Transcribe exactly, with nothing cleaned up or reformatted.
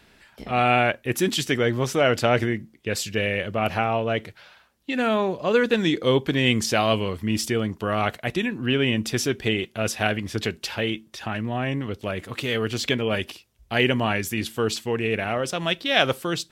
Yeah. Uh, it's interesting. Like Melissa and I were talking yesterday about how, like, you know, other than the opening salvo of me stealing Brock, I didn't really anticipate us having such a tight timeline with like, okay, we're just going to like itemize these first forty-eight hours. I'm like, yeah, the first